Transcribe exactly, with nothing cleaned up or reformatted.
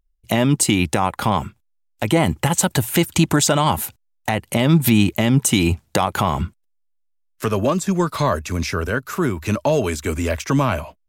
m t dot com. Again, that's up to fifty percent off at m v m t dot com. For the ones who work hard to ensure their crew can always go the extra mile,